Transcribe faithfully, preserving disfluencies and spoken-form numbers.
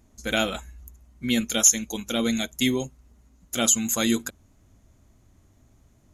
esperada, mientras se encontraba en activo, tras un fallo cardíaco.